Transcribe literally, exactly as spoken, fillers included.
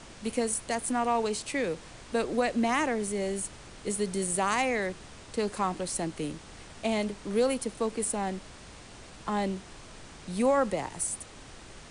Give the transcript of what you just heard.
because that's not always true. But what matters is, is the desire to accomplish something, and really to focus on, on your best.